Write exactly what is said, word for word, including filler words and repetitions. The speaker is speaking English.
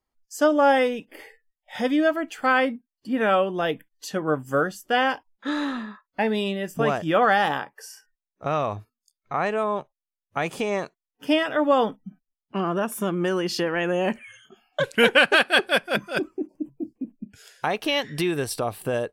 So, like, have you ever tried, you know, like, to reverse that? I mean, it's like what? Your axe. Oh, I don't, I can't. Can't or won't. Oh, that's some Millie shit right there. I can't do the stuff that